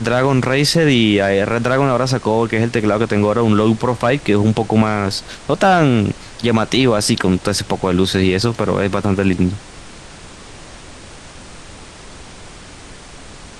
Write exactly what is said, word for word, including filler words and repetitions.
Dragon Racer y Red Dragon ahora sacó, que es el teclado que tengo ahora, un low profile, que es un poco más, no tan llamativo así, con todo ese poco de luces y eso, pero es bastante lindo.